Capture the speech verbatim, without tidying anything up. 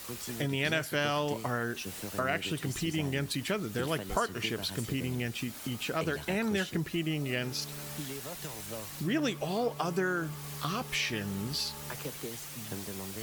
and the N F L are are actually competing against each other. They're like partnerships competing against each other, and they're competing against really all other options